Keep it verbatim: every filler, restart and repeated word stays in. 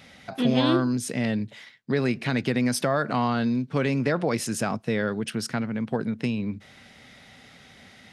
platforms, mm-hmm. and really kind of getting a start on putting their voices out there, which was kind of an important theme.